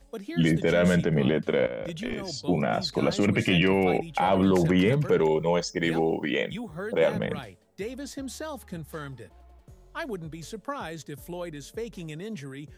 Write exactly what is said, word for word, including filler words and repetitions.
Literalmente mi letra es un asco. La suerte que yo hablo bien, pero no escribo bien, realmente. Davis himself confirmed it. I wouldn't be surprised if Floyd is faking an injury